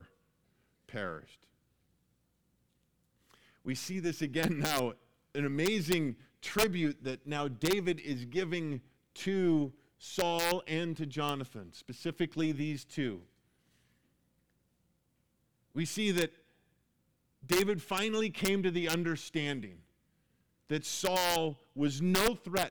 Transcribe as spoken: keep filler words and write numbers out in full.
perished. We see this again now, an amazing tribute that now David is giving to Saul and to Jonathan, specifically these two. We see that David finally came to the understanding that Saul was no threat